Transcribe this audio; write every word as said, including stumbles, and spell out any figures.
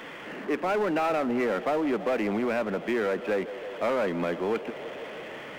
If I were not on the air, if I were your buddy and we were having a beer, I'd say, all right, Michael, what the...